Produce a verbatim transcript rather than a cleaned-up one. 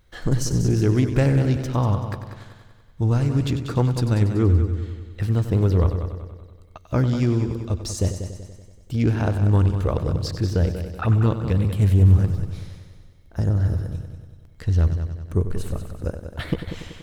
Listen, loser, we barely talk. Why would you come to my room if nothing was wrong? Are you upset? Do you have money problems? Cause like, I'm not gonna give you money. I don't have any. Cause I'm broke as fuck, but